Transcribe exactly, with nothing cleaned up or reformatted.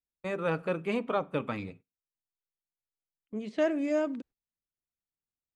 में रह करके ही प्राप्त कर पाएँगे। जी सर, ये आप